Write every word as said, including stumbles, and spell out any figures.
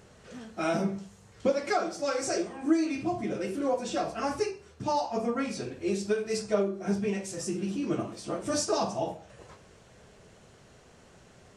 Um, but the goats, like I say, really popular. They flew off the shelves. And I think part of the reason is that this goat has been excessively humanised, right? For a start off,